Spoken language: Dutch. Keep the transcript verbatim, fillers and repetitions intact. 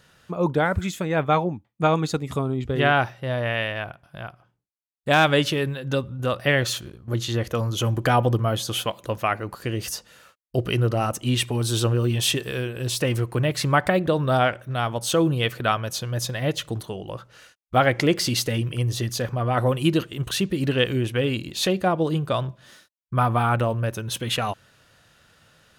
Maar ook daar precies van, ja, waarom? Waarom is dat niet gewoon een U S B? Ja, ja, ja, ja, ja. Ja, weet je, dat, dat ergens, wat je zegt, dan zo'n bekabelde muis, dat is dan vaak ook gericht op inderdaad e-sports. Dus dan wil je een, een stevige connectie. Maar kijk dan naar, naar wat Sony heeft gedaan met zijn, met zijn Edge controller. Waar een kliksysteem in zit, zeg maar. Waar gewoon ieder, in principe iedere U S B-C-kabel in kan. Maar waar dan met een speciaal